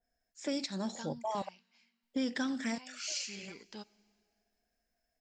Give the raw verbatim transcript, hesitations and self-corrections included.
非常的火爆，刚开对，刚开特别是的。